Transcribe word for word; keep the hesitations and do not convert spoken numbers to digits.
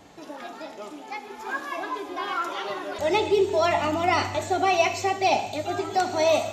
অনেকদিন পর আমরা সবাই একসাথে একত্রিত হয়ে